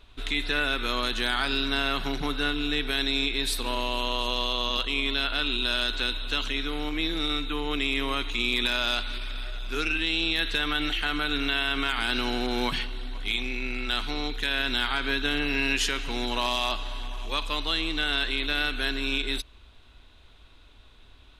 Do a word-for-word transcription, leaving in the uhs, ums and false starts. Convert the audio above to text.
الكتاب وجعلناه هدى لبني إسرائيل ألا تتخذوا من دوني وكيلا ذرية من حملنا مع نوح إنه كان عبدا شكورا وقضينا إلى بني إسرائيل